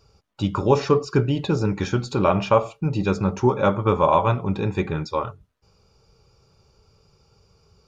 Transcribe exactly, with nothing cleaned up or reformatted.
Die Großschutzgebiete sind geschützte Landschaften, die das Naturerbe bewahren und entwickeln sollen.